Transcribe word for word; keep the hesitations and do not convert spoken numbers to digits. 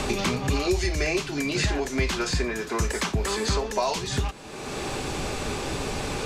um movimento, o início do movimento da cena eletrônica que aconteceu em São Paulo. Isso